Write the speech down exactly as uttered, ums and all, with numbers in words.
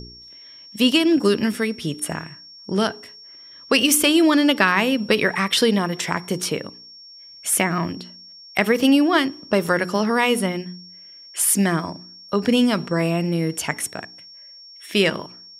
Vegan gluten-free pizza. Look. What you say you want in a guy, but you're actually not attracted to. Sound. Everything You Want by Vertical Horizon. Smell. Opening a brand new textbook. Feel.